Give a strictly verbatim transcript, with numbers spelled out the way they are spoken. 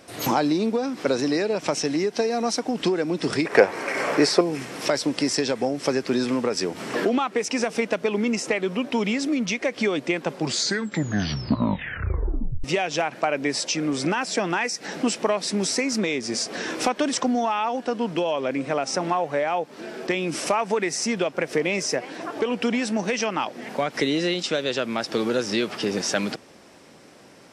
A língua brasileira facilita e a nossa cultura é muito rica. Isso faz com que seja bom fazer turismo no Brasil. Uma pesquisa feita pelo Ministério do Turismo indica que oitenta por cento dos viajar para destinos nacionais nos próximos seis meses. Fatores como a alta do dólar em relação ao real têm favorecido a preferência pelo turismo regional. Com a crise a gente vai viajar mais pelo Brasil, porque isso é muito